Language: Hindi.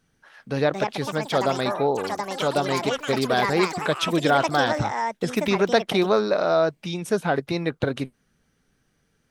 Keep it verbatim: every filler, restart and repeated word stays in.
दो हज़ार पच्चीस में चौदह मई को, चौदह मई के करीब आया था। ये कच्छ गुजरात में आया था। इसकी तीव्रता केवल अ, तीन से साढ़े तीन रिक्टर की